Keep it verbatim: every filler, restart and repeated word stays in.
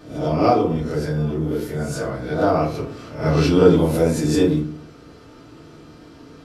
Da un lato un'impresa di lucro del finanziamento e dall'altro una procedura di conferenza di servizi